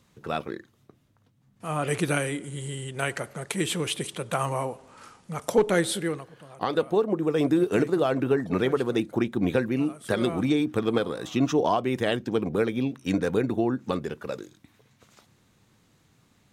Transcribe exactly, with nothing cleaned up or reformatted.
இருக்கிறார்கள்.歴代内閣が継承してきた談話を交代するようなことがஅந்த போர் முடிவடைந்து எழுபது ஆண்டுகள் நிறைவடைவதை குறிக்கும் நிகழ்வில் தனது உரையை பிரதமர் ஷின்சோ ஆபே தயாரித்து வரும் வேளையில் இந்த வேண்டுகோள் வந்திருக்கிறது.